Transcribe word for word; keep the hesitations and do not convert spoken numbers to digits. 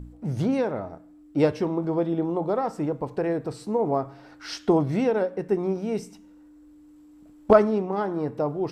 Вера, и о чем мы говорили много раз, и я повторяю это снова, что вера — это не есть понимание того,